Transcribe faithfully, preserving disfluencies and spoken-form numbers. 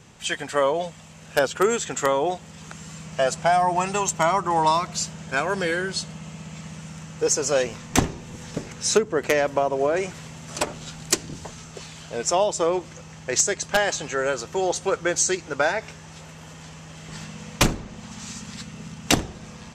Temperature control, has cruise control, has power windows, power door locks, power mirrors. This is a super cab, by the way, and it's also a six passenger. It has a full split bench seat in the back.